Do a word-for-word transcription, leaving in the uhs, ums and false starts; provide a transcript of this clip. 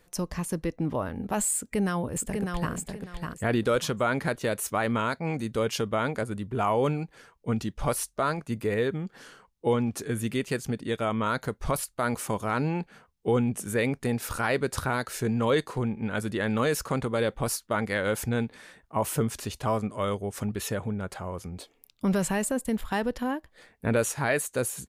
zur Kasse bitten wollen. Was genau ist da genau geplant? Ist da geplant? Ja, die Deutsche Bank hat ja zwei Marken. Die Deutsche Bank, also die blauen, und die Postbank, die gelben. Und sie geht jetzt mit ihrer Marke Postbank voran und senkt den Freibetrag für Neukunden, also die ein neues Konto bei der Postbank eröffnen, auf fünfzigtausend Euro von bisher hunderttausend. Und was heißt das, den Freibetrag? Na, das heißt, dass